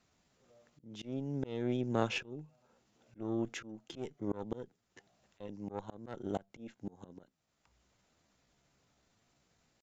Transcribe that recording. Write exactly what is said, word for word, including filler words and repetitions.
Jean Mary Marshall, Loh Choo Kiat Robert, and Mohamed Latiff Mohamed.